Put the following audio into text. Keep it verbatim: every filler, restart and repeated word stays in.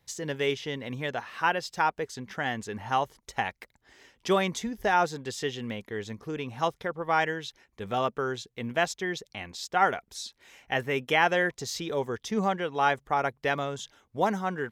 innovation, and hear the hottest topics and trends in health tech. Join two thousand decision makers, including healthcare providers, developers, investors, and startups, as they gather to see over two hundred live product demos, one hundred